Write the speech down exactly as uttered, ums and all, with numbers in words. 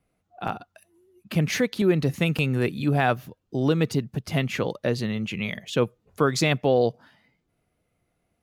uh, can trick you into thinking that you have limited potential as an engineer. So, for example,